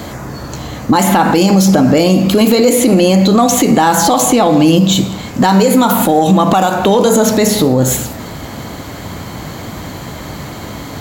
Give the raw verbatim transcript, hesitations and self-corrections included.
Mas sabemos também que o envelhecimento não se dá socialmente da mesma forma para todas as pessoas.